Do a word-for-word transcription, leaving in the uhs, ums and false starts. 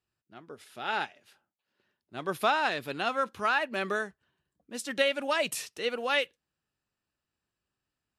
Number five. Number five, another Pride member, Mister David White. David White